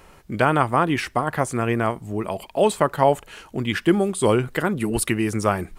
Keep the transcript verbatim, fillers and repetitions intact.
Danach war die Sparkassenarena wohl auch ausverkauft und die Stimmung soll grandios gewesen sein.